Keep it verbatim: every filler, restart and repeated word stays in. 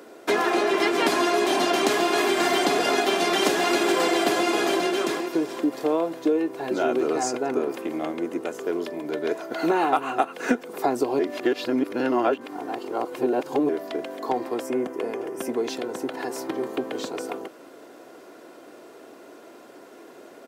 کوتاه جای تجربه کردن نه فیلم هم میدی بس سه روز مونده به نه نه فضاهای گشته میفته نهاش اخلاق فلت خوب کامپوزیت زیبایی شناسی تصویری خوب میشناسم